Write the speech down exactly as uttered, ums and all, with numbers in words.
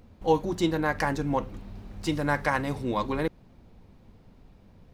โอ้ยกูจินตนาการจนหมดจินตนาการในหัวกูแล้ว